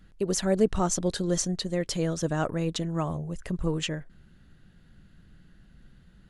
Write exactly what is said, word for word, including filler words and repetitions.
It was hardly possible to listen to their tales of outrage and wrong with composure.